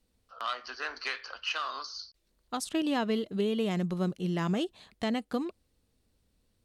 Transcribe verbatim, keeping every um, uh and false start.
I didn't get a chance. ஆஸ்திரேலியாவில் வேலை அனுபவம் இல்லாமை தனக்கும்